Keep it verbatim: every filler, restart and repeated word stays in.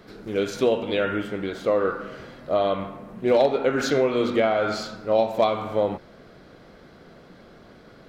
You know, it's still up in the air who's going to be the starter. Um, you know, all the, every single one of those guys, you know, all five of them,